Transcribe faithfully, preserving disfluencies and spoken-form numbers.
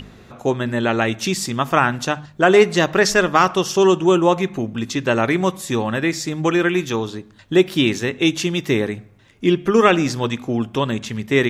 Come nella laicissima Francia, la legge ha preservato solo due luoghi pubblici dalla rimozione dei simboli religiosi: le chiese e i cimiteri. Il pluralismo di culto nei cimiteri